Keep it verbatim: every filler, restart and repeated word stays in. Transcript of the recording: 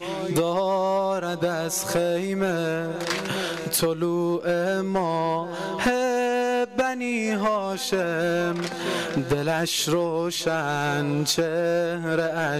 دارد از خیمه طلوع ماه بنی هاشم، دلش روشن چهره